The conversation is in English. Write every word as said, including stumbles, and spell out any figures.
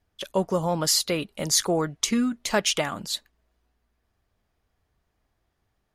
Oklahoma State and scored two touchdowns.